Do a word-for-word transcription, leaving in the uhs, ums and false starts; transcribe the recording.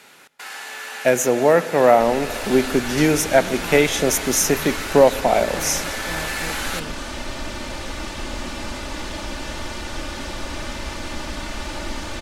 As a workaround, we could use application-specific profiles.